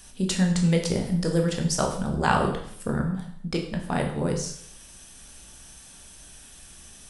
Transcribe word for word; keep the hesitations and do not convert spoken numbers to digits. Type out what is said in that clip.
He turned to Mitya and delivered himself in a loud, firm, dignified voice.